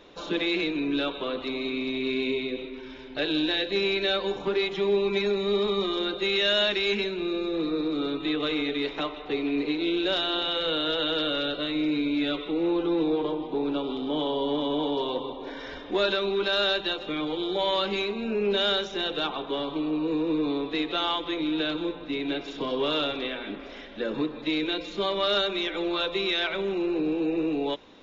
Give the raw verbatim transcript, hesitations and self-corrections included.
نصرهم لقدير الذين أخرجوا من ديارهم بغير حق إلا أن يقولوا ربنا الله ولولا دفع الله الناس بعضهم ببعض لهدمت صوامع لهدمت صوامع وبيع